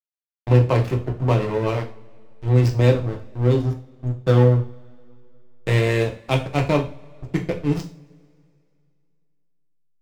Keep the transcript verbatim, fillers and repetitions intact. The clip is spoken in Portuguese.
uma empatia um pouco maior, um esmero nas coisas. Então, é, acaba fica